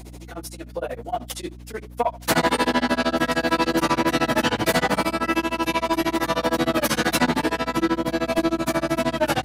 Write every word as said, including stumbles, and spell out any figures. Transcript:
He comes to play. One, two, three, four.